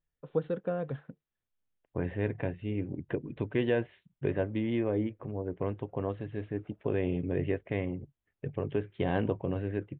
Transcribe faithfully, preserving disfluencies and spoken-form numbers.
Fue cerca de acá. Pues cerca, sí. Y tú tú que ya has, pues, has vivido ahí, como de pronto conoces ese tipo de, me decías que de pronto esquiando, conoces ese tipo